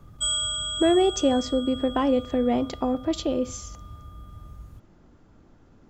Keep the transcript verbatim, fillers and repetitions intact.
Mermaid tails will be provided for rent or purchase.